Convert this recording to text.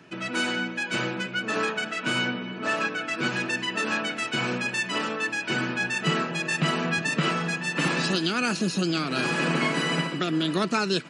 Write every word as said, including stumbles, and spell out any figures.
Senyores i senyores, benvingut a Discurs